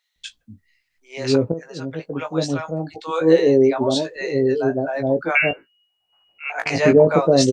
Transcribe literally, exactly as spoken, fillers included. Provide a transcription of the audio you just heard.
Y Y esa esa en esa en esa película película muestra un muestra un poquito, poquito, eh, eh, digamos, digamos, eh, eh, la la la la época época aquella aquella época época donde donde